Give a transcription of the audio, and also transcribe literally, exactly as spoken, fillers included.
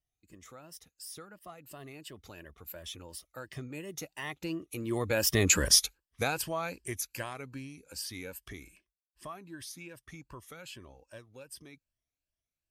You can trust certified financial planner professionals are committed to acting in your best interest. That's why it's gotta be a C F P. Find your C F P professional at Let's Make